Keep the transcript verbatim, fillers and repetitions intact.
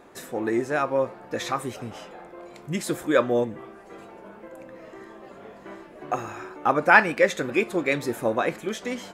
vorlese, aber das schaffe ich nicht. Nicht so früh am Morgen. Aber Dani, gestern Retro Games e V war echt lustig.